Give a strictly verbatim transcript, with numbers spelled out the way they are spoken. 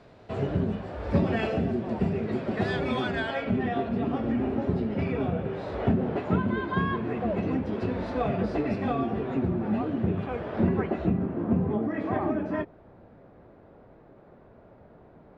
Come on, Adam. Everyone, Adam. one hundred forty kilos. twenty-two stone. Let's see this go on. Well, British record attempt.